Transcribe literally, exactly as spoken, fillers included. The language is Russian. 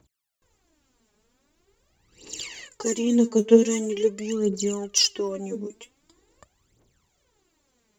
карина которая не любила делать что нибудь